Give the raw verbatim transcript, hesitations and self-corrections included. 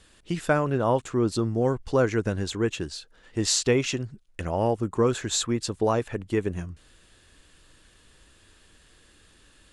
He found in altruism more pleasure than his riches, his station, and all the grosser sweets of life had given him.